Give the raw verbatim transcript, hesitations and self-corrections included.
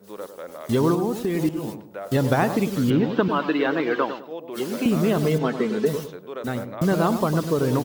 எவ்வளவோ தேடியும் என் பேட்டரிக்கு ஏத்த மாதிரியான இடம் எங்கேயுமே அமைய மாட்டேங்குது. நான் என்னதான் பண்ண போறேனோ.